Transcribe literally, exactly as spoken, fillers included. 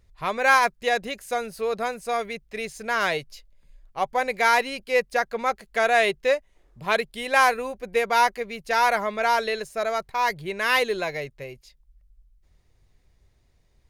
हमरा अत्यधिक संशोधनसँ वितृष्णा अछि। अपन गाड़ीकेँ चकमक करैत भड़कीला रूप देबाक विचार हमरा लेल सर्वथा घिनायल लगैत अछि।